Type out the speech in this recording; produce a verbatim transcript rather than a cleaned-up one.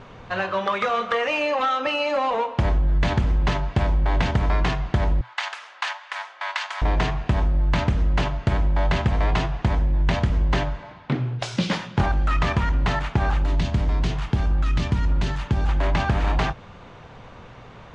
Como yo te digo, amigo.